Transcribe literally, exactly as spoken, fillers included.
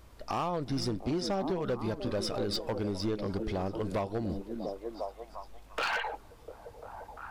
A- und die sind B-Seite oder wie habt ihr das alles organisiert und geplant und warum?